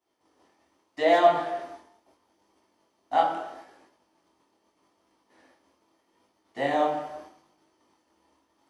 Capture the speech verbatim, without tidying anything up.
down, up, down,